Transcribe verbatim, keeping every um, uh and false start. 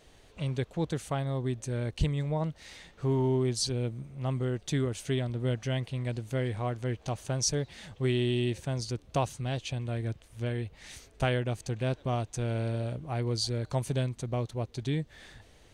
in the quarterfinal with uh, Kim Young-won, who is uh, number two or three on the world ranking, and a very hard, very tough fencer. We fenced a tough match, and I got very tired after that, but uh, I was uh, confident about what to do.